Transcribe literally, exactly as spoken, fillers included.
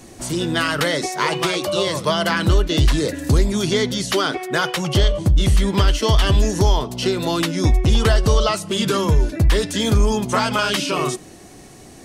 See na rest, I get ears, but I know they hear. When you hear this one, na kuje. If you mature and move on, shame on you. Irregular speedo, eighteen room prime mansions.